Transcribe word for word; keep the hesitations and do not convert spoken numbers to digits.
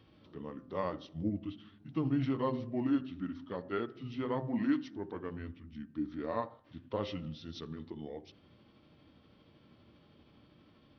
penalidades, multas e também gerar os boletos, verificar débitos e gerar boletos para pagamento de I P V A, de taxa de licenciamento anual.